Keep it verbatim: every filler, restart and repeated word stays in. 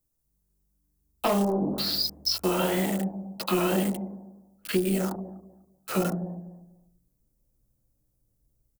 Aus. Zwei, drei, vier, fünf.